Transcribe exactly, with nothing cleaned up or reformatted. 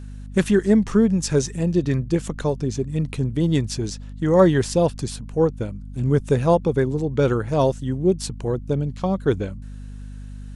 If your imprudence has ended in difficulties and inconveniences, you are yourself to support them, and with the help of a little better health you would support them and conquer them.